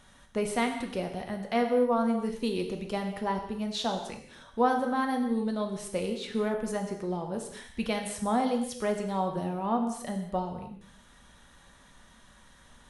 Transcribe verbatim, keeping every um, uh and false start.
They sang together, and everyone in the theater began clapping and shouting, while the man and woman on the stage, who represented lovers, began smiling, spreading out their arms and bowing.